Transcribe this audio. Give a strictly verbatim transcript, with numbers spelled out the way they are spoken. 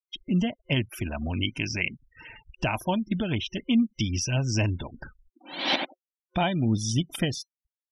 in der Elbphilharmonie gesehen. Davon die Berichte in dieser Sendung. Bei Musikfest